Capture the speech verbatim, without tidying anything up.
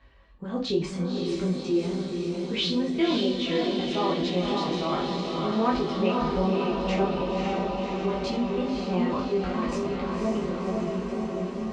Well, Jason, it's from dear, for she was ill-natured, as all enchantresses are, and wanted to make the boy trouble. What do you think, ma'am, of your prospect already?